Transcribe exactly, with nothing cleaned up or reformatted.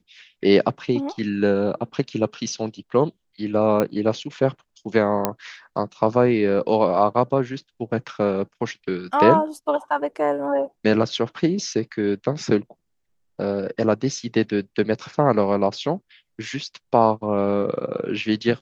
Et après Mhm. qu'il euh, après qu'il a pris son diplôme, il a, il a souffert pour trouver un, un travail euh, au- à Rabat juste pour être euh, proche de- d'elle. Ah, juste pour rester avec elle, ouais. Mais la surprise, c'est que d'un seul coup, euh, elle a décidé de, de mettre fin à leur relation juste par, euh, je vais dire,